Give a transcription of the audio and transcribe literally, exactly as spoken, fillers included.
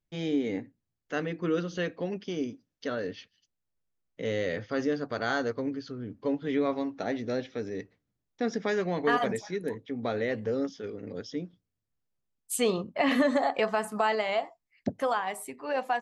E tá meio curioso você como que, que elas é, faziam essa parada, como que surgiu, como surgiu a vontade delas de fazer. Então, você faz alguma coisa Ah, parecida? Tipo balé, dança, um negócio assim? sim. Eu faço balé clássico, eu faço